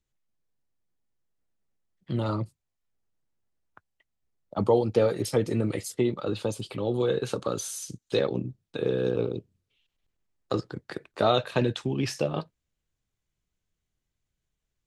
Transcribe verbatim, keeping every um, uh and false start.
Ja. Ja, Bro, und der ist halt in 'nem extrem also, ich weiß nicht genau, wo er ist, aber ist sehr un äh also, g g gar keine Touris da.